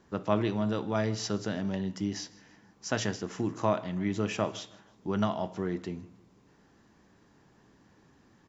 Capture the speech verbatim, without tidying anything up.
the public wondered why certain amenities such as the food court and retail shops were not operating